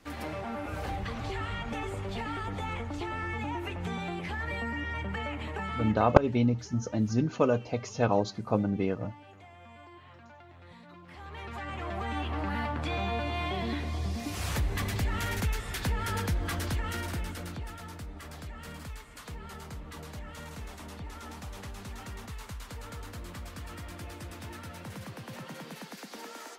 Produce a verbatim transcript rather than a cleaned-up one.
Wenn dabei wenigstens ein sinnvoller Text herausgekommen wäre.